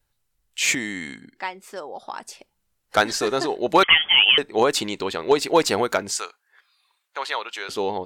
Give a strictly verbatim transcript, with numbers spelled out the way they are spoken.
去干涉我花钱，干涉，但是我不会，我会请你多想。我以前我以前会干涉，但我现在我就觉得说，